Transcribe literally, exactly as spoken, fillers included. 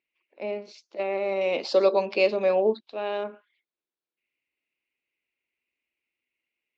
Este, solo con queso me gusta.